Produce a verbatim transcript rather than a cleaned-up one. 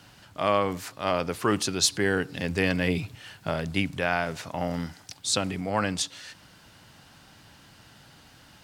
of uh, the fruits of the Spirit, and then a uh, deep dive on Sunday mornings.